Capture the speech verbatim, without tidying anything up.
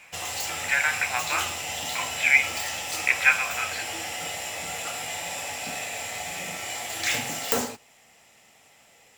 Jalan Kelapa, Oak Street in Jungle House.